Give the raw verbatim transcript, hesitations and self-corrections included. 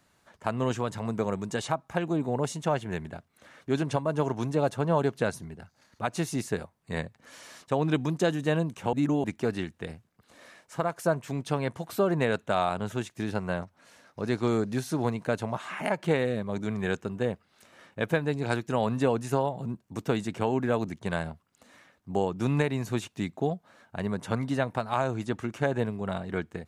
단문 오십 원 장문 백 원에 문자 샵 팔구일공으로 신청하시면 됩니다. 요즘 전반적으로 문제가 전혀 어렵지 않습니다. 맞힐 수 있어요. 예. 자, 오늘의 문자 주제는 겨울이로 느껴질 때. 설악산 중청에 폭설이 내렸다는 소식 들으셨나요? 어제 그 뉴스 보니까 정말 하얗게 막 눈이 내렸던데 에프엠 댕진 가족들은 언제 어디서부터 이제 겨울이라고 느끼나요? 뭐 눈 내린 소식도 있고 아니면 전기장판 아유 이제 불 켜야 되는구나 이럴 때